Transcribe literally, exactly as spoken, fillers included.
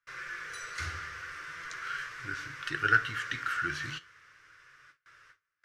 Das ist relativ dickflüssig.